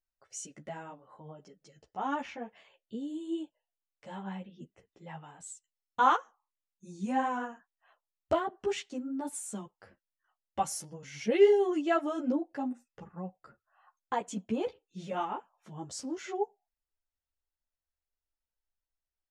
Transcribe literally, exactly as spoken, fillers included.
всегда выходит дед Паша и говорит для вас: а я бабушкин носок, послужил я внукам впрок, а теперь я вам служу.